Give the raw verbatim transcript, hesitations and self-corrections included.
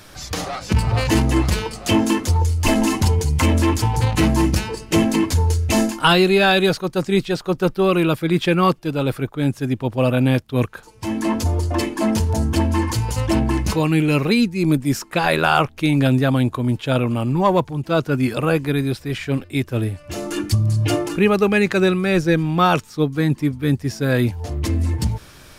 Airi airi ascoltatrici e ascoltatori, la felice notte dalle frequenze di Popolare Network con il Redeem di Skylarking andiamo a incominciare una nuova puntata di Reggae Radio Station Italy, prima domenica del mese, marzo duemilaventisei.